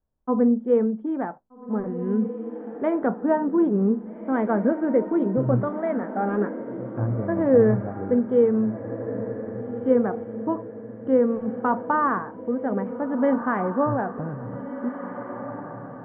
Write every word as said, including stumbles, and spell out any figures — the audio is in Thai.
เอาเป็นเกมที่แบบเหมือนเล่นกับเพื่อนผู้หญิงสมัยก่อนก็คือเด็กผู้หญิงทุกคนต้องเล่นอ่ะตอนนั้นอ่ะอ่าเกมก็คืออะไรนะอยากรู้เป็นเกมเกมแบบพวกเกมป้าป้าคุณรู้จักไหมก็จะเป็นไข่พวกแบบป้าป้า